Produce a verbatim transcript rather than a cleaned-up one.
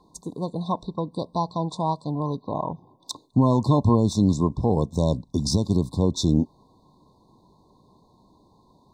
that can help people get back on track and really grow. Well, corporations report that executive coaching